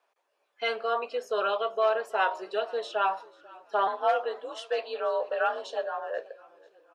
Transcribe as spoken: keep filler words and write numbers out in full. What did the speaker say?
هنگامی که سراغ بار سبزیجاتش رفت تا آنها رو به دوش بگیر و به راهش ادامه بده.